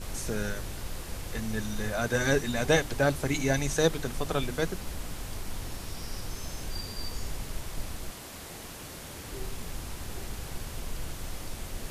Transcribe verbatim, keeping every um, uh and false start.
ان الاداء الاداء بتاع الفريق يعني ثابت الفتره اللي فاتت.